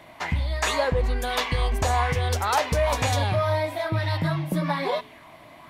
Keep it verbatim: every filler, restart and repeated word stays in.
The original gangsta, real heartbreaker. All the boys that wanna come to my head.